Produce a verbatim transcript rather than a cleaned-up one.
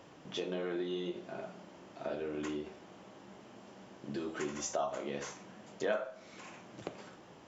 generally, uh, I don't really do crazy stuff, I guess. Yep.